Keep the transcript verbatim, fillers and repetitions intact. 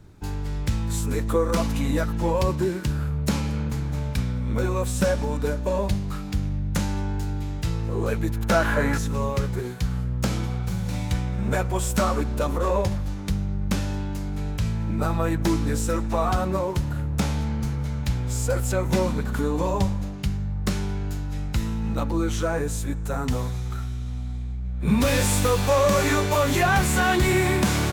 Сни короткі, як подих, мило, все буде ок. Лебідь птаха із гордих не поставить тавро на майбутнє серпанок, серця вогник крило, наближає світанок. Ми з тобою пов'язані